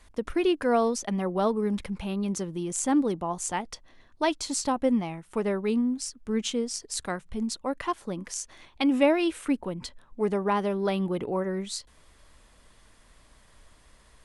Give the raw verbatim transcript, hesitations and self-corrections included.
The pretty girls and their well-groomed companions of the assembly ball set liked to stop in there for their rings, brooches, scarf pins, or cufflinks, and very frequent were the rather languid orders.